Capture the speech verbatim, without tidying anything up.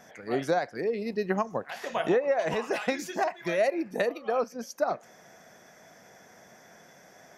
Right. Exactly. Yeah, you did your homework. I did my homework. Yeah, yeah, exactly. Eddie, Eddie knows his stuff.